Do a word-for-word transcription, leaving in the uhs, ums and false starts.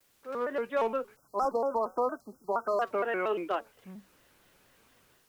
Öyle bir şey oldu. Ona doğru başladık. Bakalar yolunda.